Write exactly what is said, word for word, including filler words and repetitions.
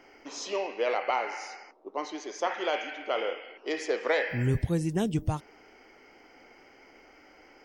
Mission vers la base. Je pense que c'est ça qu'il a dit tout à l'heure. Et c'est vrai. Le président du parc